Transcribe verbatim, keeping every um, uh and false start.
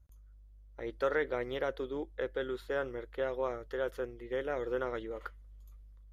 Aitorrek gaineratu du epe luzean merkeago ateratzen direla ordenagailuak.